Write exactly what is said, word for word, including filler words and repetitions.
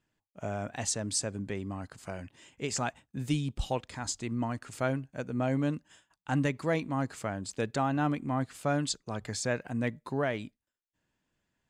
uh, S M seven B microphone. It's like the podcasting microphone at the moment. And they're great microphones. They're dynamic microphones, like I said, and they're great